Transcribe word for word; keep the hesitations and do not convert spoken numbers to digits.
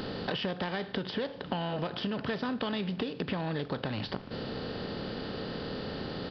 Je t'arrête tout de suite. On va, tu nous présentes ton invité et puis on l'écoute à l'instant.